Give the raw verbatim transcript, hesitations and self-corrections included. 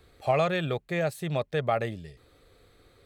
ଫଳରେ ଲୋକେ ଆସି ମତେ ବାଡ଼େଇଲେ ।